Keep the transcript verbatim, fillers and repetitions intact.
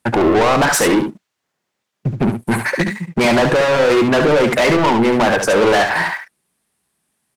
của bác sĩ. Nghe nó có hơi nó có hơi cái đúng không, nhưng mà thật sự là